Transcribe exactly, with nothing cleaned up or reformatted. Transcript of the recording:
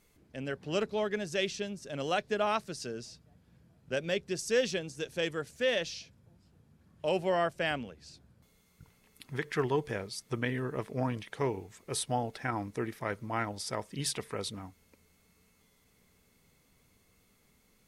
and their political organizations and elected offices that make decisions that favor fish over our families. Victor Lopez, the mayor of Orange Cove, a small town thirty-five miles southeast of Fresno.